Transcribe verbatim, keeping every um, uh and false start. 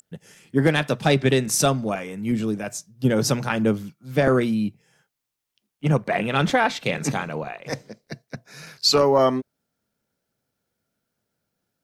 you're going to have to pipe it in some way. And usually that's, you know, some kind of very, you know, banging on trash cans kind of way. So, um,